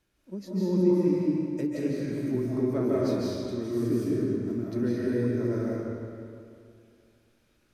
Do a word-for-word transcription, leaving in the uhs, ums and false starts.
Oes modd i chi edrych fwy gofalus drwy ffilm am dref mwy arall?